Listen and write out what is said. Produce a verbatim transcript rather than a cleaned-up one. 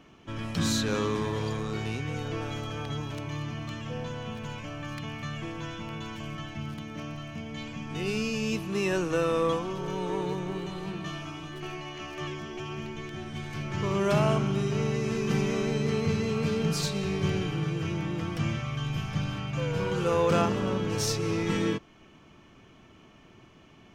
So leave me alone. Leave me alone, for I'll miss you. Oh Lord, I'll miss you.